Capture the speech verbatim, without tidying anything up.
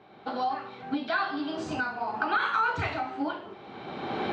without leaving Singapore. Among all types of food,